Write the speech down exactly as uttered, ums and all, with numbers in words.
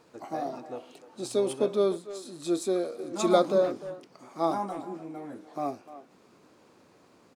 लगता है मतलब जैसे उसको तो जैसे चिल्लाता है हाँ हाँ